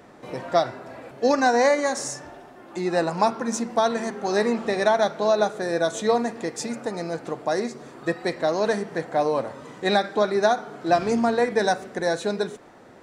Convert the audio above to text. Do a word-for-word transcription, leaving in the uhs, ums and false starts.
pescar. Una de ellas y de las más principales es poder integrar a todas las federaciones que existen en nuestro país de pescadores y pescadoras. En la actualidad, la misma ley de la creación del